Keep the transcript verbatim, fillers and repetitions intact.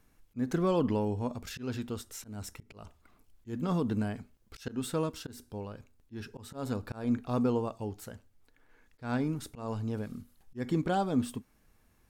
Netrvalo dlouho a příležitost se naskytla. Jednoho dne předusela přes pole, jež osázel Káin Ábelova ovce. Káin vzplál hněvem. Jakým právem vstup...